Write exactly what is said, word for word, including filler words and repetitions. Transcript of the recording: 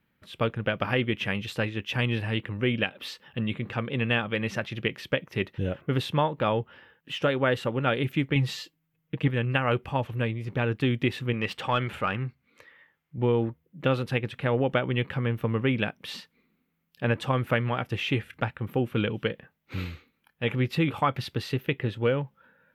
spoken about behaviour change, a stage of change in how you can relapse and you can come in and out of it, and it's actually to be expected. Yeah. With a SMART goal, straight away it's like, well, no, if you've been given a narrow path of no, you need to be able to do this within this time frame, well, doesn't take into account, well, what about when you're coming from a relapse and the time frame might have to shift back and forth a little bit. Mm. It can be too hyper specific as well.